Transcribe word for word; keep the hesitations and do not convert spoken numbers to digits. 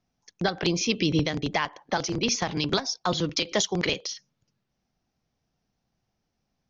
Del principi d'identitat dels indiscernibles als objectes concrets.